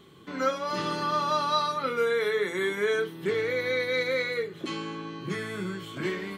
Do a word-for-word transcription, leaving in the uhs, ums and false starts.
No less days you see.